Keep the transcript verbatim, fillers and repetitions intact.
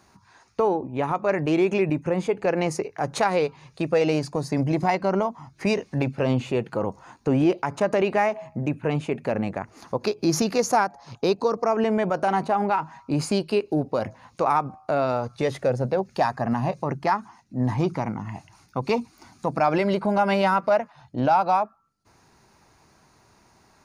तो यहाँ पर डायरेक्टली डिफरेंशिएट करने से अच्छा है कि पहले इसको सिंप्लीफाई कर लो फिर डिफरेंशिएट करो। तो ये अच्छा तरीका है डिफरेंशिएट करने का। ओके, इसी के साथ एक और प्रॉब्लम मैं बताना चाहूँगा इसी के ऊपर, तो आप जज कर सकते हो क्या करना है और क्या नहीं करना है। ओके, तो प्रॉब्लम लिखूंगा मैं यहाँ पर, लॉग ऑफ